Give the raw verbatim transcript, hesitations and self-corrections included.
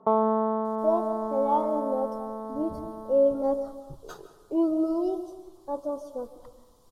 C'est là notre but et notre unique intention.